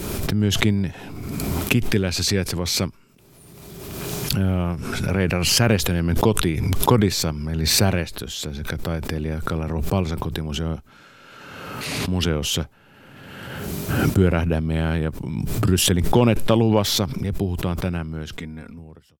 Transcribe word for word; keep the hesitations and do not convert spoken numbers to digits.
myöskin Kittilässä sijaitsevassa Reidar Särestöniemen koti, kodissa, eli Särestössä, sekä taiteilija Kalle Palsan kotimuseossa pyörähdämme ja, ja Brysselin konetta luvassa, ja puhutaan tänään myöskin nuoriso.